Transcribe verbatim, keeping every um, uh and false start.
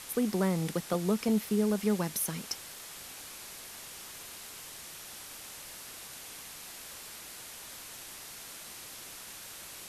blend with the look and feel of your website.